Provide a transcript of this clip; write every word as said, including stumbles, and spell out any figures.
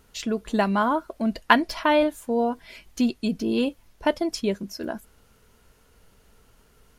schlug Lamarr und Antheil vor, die Idee patentieren zu lassen.